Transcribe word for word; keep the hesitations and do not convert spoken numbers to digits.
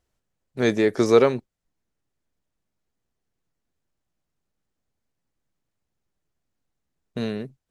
Ne diye kızlara mı? Hı.